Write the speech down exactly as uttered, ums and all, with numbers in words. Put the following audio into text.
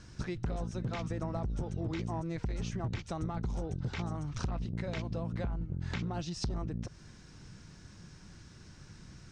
Tricords gravés dans la peau, oui en effet, je suis un putain de macro, un trafiqueur d'organes, magicien des